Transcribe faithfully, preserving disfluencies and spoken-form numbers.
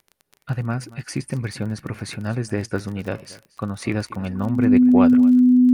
Además existen versiones profesionales de estas unidades, conocidas con el nombre de cuadro.